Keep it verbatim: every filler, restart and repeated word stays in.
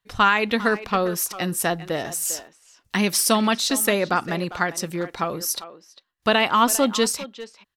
replied to her post and said this, I have so much to say about many parts of your post, but I also just